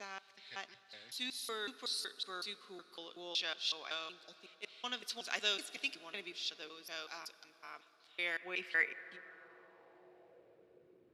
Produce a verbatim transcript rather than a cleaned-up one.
that super super super cool show. It's one of its ones. I thought I think it's one of the shows. Um, where where.